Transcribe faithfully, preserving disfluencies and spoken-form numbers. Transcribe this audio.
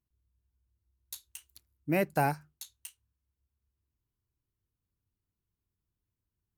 Meta